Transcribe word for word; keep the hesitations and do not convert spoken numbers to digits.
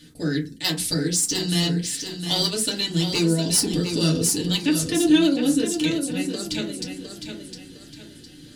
awkward at first, and then, first, and then all of a sudden, like, all they were all super like close, and, like, that's kind of how it was as kids, and I loved how they